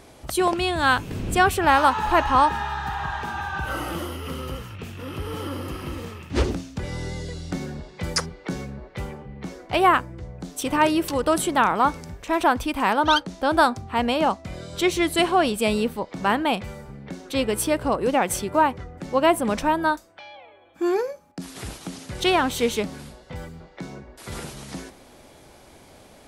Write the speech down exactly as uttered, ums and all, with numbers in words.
救命啊！僵尸来了，快跑！哎呀，其他衣服都去哪儿了？穿上 T 台了吗？等等，还没有。这是最后一件衣服，完美。这个切口有点奇怪，我该怎么穿呢？嗯，这样试试。